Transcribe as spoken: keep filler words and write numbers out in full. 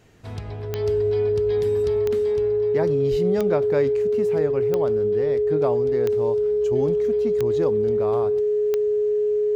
약 이십 년 가까이 큐티 사역을 해왔는데 그 가운데에서 좋은 큐티 교재 없는가